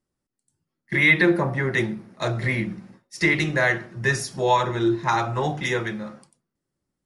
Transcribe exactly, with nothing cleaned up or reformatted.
Creative Computing agreed, stating that this war will have no clear winner.